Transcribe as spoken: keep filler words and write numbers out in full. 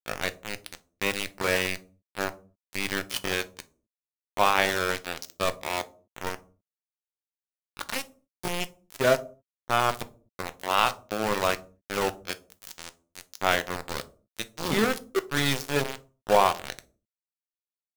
I think in many ways her leadership prior and as sub-officer, I think just kind of a lot more like Bill than Tiger Woods. And here's the reason why.